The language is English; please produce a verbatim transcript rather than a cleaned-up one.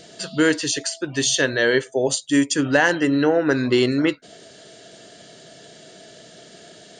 British Expeditionary Force due to land in Normandy in mid